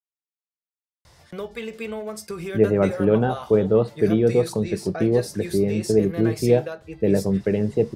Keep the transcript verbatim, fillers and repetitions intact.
Desde Barcelona fue dos períodos consecutivos presidente de liturgia de la Conferencia Episcopal.